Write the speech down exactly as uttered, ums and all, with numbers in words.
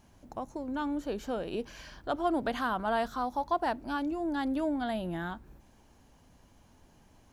ก็คือนั่งเฉยๆแล้วพอหนูไปถามอะไรเขาเขาก็แบบงานยุ่งงานยุ่งอะไรอย่างเงี้ย